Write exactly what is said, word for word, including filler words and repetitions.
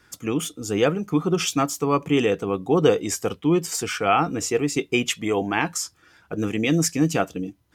плюс заявлен к выходу шестнадцатого апреля этого года и стартует в США на сервисе эйч би о Max одновременно с кинотеатрами.